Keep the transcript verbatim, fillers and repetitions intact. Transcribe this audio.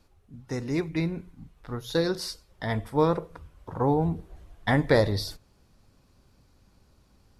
They lived in Brussels, Antwerp, Rome and Paris.